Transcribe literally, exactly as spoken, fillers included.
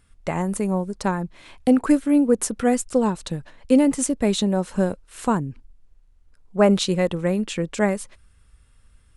dancing all the time, and quivering with suppressed laughter in anticipation of her fun. When she had arranged her dress,